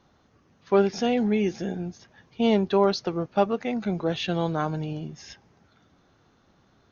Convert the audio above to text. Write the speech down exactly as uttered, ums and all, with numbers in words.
For the same reasons, he endorsed the Republican congressional nominees.